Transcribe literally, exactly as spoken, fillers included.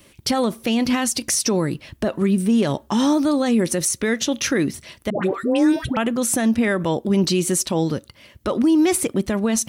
Tell a fantastic story, but reveal all the layers of spiritual truth that were in the prodigal son parable when Jesus told it. But we miss it with our Western